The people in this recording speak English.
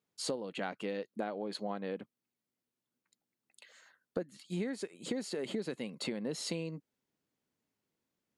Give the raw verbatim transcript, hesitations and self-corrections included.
solo jacket that I always wanted. But here's here's here's the thing too. In this scene,